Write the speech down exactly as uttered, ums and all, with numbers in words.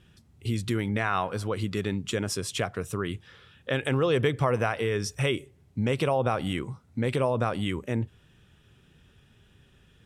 he's doing now is what he did in Genesis chapter three. And, and really a big part of that is, hey, make it all about you. Make it all about you. And